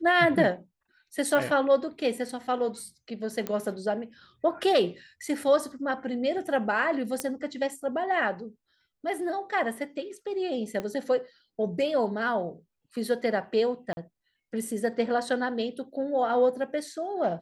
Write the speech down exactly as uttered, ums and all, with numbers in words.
Nada. Você só é. falou do quê? Você só falou dos, que você gosta dos amigos. Ok, se fosse para um primeiro trabalho e você nunca tivesse trabalhado. Mas não, cara, você tem experiência. Você foi, ou bem ou mal, fisioterapeuta precisa ter relacionamento com a outra pessoa.